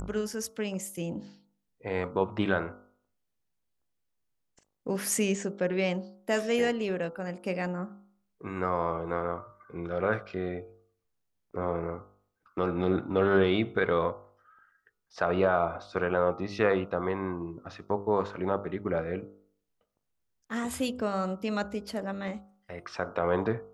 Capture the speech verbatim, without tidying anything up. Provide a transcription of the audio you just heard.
Bruce Springsteen. Eh, Bob Dylan. Uf, sí, súper bien. ¿Te has leído Sí. el libro con el que ganó? No, no, no. La verdad es que no, no. No, no, no lo leí, pero sabía sobre la noticia y también hace poco salió una película de él. Ah, sí, con Timothée Chalamet. Exactamente.